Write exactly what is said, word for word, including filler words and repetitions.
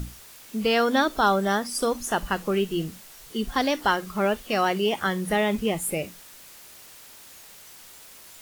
দেওনা পাওনা চব চাফা কৰি দিম। ইফালে পাকঘৰত শেৱালিয়ে আঞ্জা ৰান্ধি আছে।